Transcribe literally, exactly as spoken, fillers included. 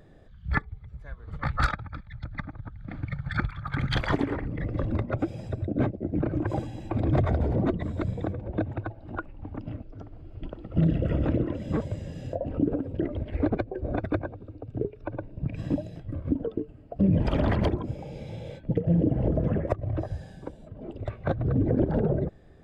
September twentieth.